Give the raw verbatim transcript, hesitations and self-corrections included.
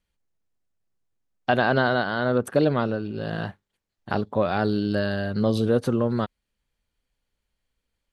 انا انا انا انا بتكلم على ال على القو- على النظريات اللي هم